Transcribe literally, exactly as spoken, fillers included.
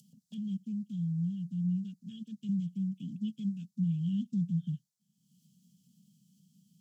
เป็นเดอะซิมสองอ่ะตอนนี้แบบน่าจะเป็นเดอะซิมสี่ที่เป็นแบบใหม่ล่าสุดอะค่ะ